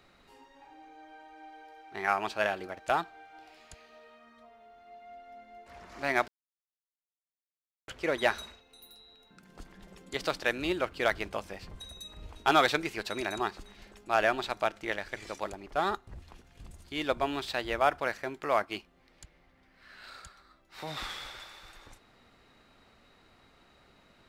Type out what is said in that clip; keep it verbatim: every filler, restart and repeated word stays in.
Venga, vamos a darle la libertad. Venga, los quiero ya. Y estos tres mil los quiero aquí entonces. Ah, no, que son dieciocho mil además. Vale, vamos a partir el ejército por la mitad. Y los vamos a llevar, por ejemplo, aquí. Uf.